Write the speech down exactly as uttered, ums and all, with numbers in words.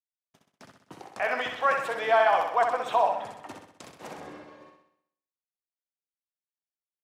Enemy threats in the A O. Weapons hot.